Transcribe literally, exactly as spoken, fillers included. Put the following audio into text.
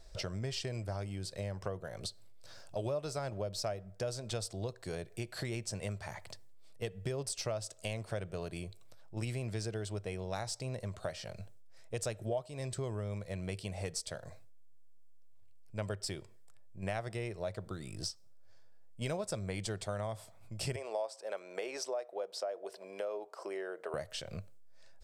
your mission, values, and programs. A well-designed website doesn't just look good, it creates an impact. It builds trust and credibility, leaving visitors with a lasting impression. It's like walking into a room and making heads turn. Number two, navigate like a breeze. You know what's a major turnoff? Getting lost in a maze-like website with no clear direction.